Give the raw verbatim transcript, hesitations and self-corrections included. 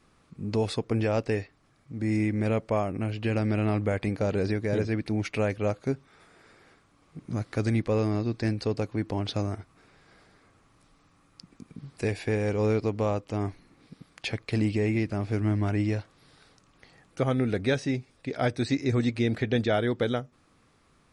ਦੋ ਸੌ ਪੰਜਾਹ 'ਤੇ ਵੀ ਮੇਰਾ ਪਾਰਟਨਰ ਜਿਹੜਾ ਮੇਰੇ ਨਾਲ ਬੈਟਿੰਗ ਕਰ ਰਿਹਾ ਸੀ ਉਹ ਕਹਿ ਰਿਹਾ ਸੀ ਵੀ ਤੂੰ ਸਟਰਾਈਕ ਰੱਖ, ਮੈਂ ਕਦੇ ਨਹੀਂ ਪਤਾ ਹੁੰਦਾ ਤੂੰ ਤਿੰਨ ਸੌ ਤੱਕ ਵੀ ਪਹੁੰਚ ਸਕਦਾ। ਅਤੇ ਫਿਰ ਉਹਦੇ ਤੋਂ ਬਾਅਦ ਤਾਂ ਛੱਕੇ ਲਈ ਗਈ ਗਈ ਤਾਂ ਫਿਰ ਮੈਂ ਮਾਰੀ ਗਿਆ। ਤੁਹਾਨੂੰ ਲੱਗਿਆ ਸੀ ਕਿ ਅੱਜ ਤੁਸੀਂ ਇਹੋ ਜਿਹੀ ਗੇਮ ਖੇਡਣ ਜਾ ਰਹੇ ਹੋ ਪਹਿਲਾਂ?